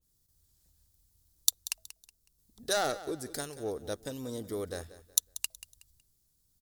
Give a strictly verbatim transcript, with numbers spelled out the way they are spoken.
Da a odzi kan wɔ dapɛn mu nye dwoowda.